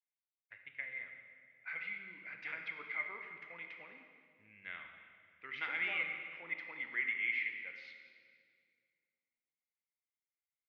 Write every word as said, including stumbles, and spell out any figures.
I think I am. Have you had time to recover from twenty twenty? No. There's No, still I a lot of mean twenty twenty radiation that's